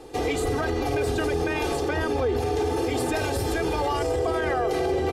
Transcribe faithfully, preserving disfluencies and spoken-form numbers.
He's threatened Mister McMahon's family. He set a symbol on fire.